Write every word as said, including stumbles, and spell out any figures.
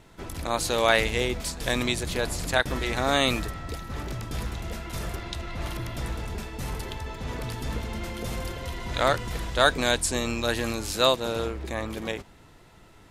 Also, I hate enemies that you have to attack from behind. Dark, Dark Nuts in Legend of Zelda kind of make